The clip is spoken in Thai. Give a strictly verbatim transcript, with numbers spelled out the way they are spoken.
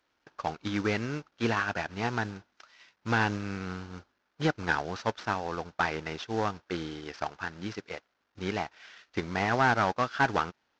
ของอีเวนต์กีฬาแบบนี้มันมันเงียบเหงาซบเซาลงไปในช่วงปีสองพันยี่สิบเอ็ดนี้แหละถึงแม้ว่าเราก็คาดหวัง